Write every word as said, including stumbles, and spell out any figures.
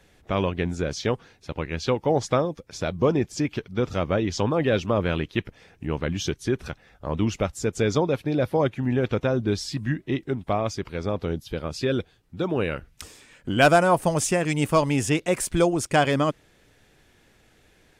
par l'organisation. Sa progression constante, sa bonne éthique de travail et son engagement envers l'équipe lui ont valu ce titre. En douze parties cette saison, Daphné Lafont a cumulé un total de six buts et une passe et présente un différentiel de moins un. La valeur foncière uniformisée explose carrément.